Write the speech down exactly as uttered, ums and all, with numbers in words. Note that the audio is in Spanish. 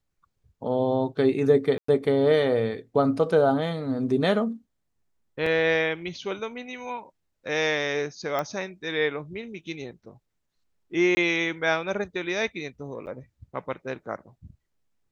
Ok, ¿y de qué, de qué, cuánto te dan en, en dinero? Eh, mi sueldo mínimo eh, se basa entre los mil y mil quinientos y me da una rentabilidad de quinientos dólares, aparte del carro.